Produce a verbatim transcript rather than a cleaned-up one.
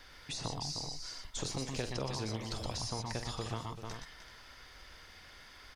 puissance soixante-quatorze mille trois cent quatre-vingts